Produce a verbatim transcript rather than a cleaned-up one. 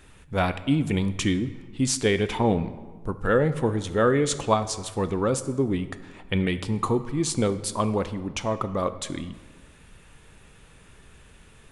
That evening, too, he stayed at home, preparing for his various classes for the rest of the week and making copious notes on what he would talk about to eat.